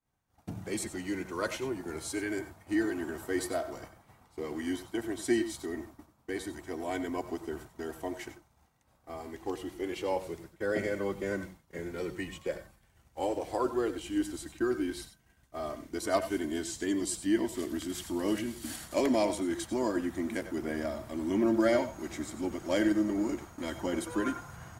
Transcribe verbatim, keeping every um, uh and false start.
basically unidirectional. You're going to sit in it here and you're going to face that way. So we use different seats to basically to line them up with their, their function. Um, of course, we finish off with the carry handle again and another beach deck. All the hardware that's used to secure these, um, this outfitting is stainless steel, so it resists corrosion. Other models of the Explorer you can get with a, uh, an aluminum rail, which is a little bit lighter than the wood, not quite as pretty.